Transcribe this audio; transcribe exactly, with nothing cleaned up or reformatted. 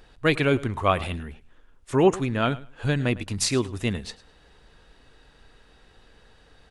"Break it open," cried Henry. "For aught we know, Herne may be concealed within it."